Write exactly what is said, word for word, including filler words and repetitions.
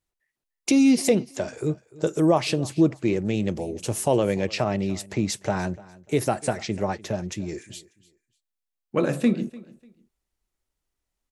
Do you think, though, that the Russians would be amenable to following a Chinese peace plan, if that's actually the right term to use? Well, I think